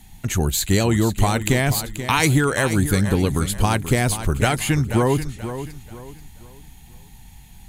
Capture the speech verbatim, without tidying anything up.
Or scale your podcast? I Hear Everything delivers podcast production, growth,